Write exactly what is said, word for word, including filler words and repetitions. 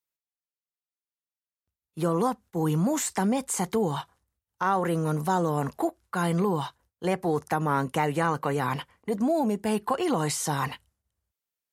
Jo loppui musta metsä tuo, auringon valoon kukkain luo, lepuuttamaan käy jalkojaan, nyt muumipeikko iloissaan.